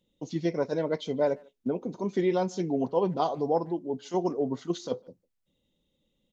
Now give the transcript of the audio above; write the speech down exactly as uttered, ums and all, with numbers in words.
وفي فكره تانيه ما جاتش في بالك، ان ممكن تكون فريلانسنج ومرتبط بعقد برضه وبشغل وبفلوس ثابته.